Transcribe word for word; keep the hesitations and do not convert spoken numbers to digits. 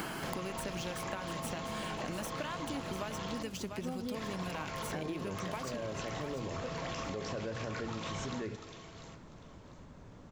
коли це вже станеться, насправді у вас буде вже підготовлена реакція. І ви побачите...